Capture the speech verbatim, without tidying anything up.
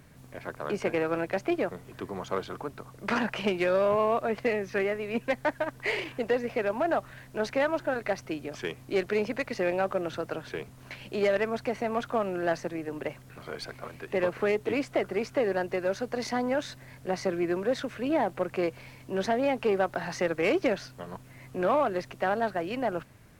Exactamente. Y se quedó con el castillo. ¿Y tú cómo sabes el cuento? Porque yo soy adivina. Entonces dijeron, bueno, nos quedamos con el castillo. Sí. Y el príncipe que se venga con nosotros. Sí. Y ya veremos qué hacemos con la servidumbre. No sé exactamente. Pero fue triste, triste. Durante dos o tres años la servidumbre sufría porque no sabían qué iba a ser de ellos. No, no. No, les quitaban las gallinas, los